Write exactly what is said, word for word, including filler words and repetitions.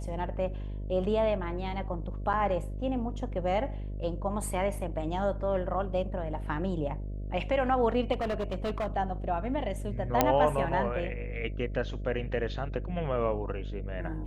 relacionarte el día de mañana con tus pares. Tiene mucho que ver en cómo se ha desempeñado todo el rol dentro de la familia. Espero no aburrirte con lo que te estoy contando, pero a mí me resulta tan No, no, no, apasionante. eh, es que está súper interesante. ¿Cómo me va a aburrir, Ximena?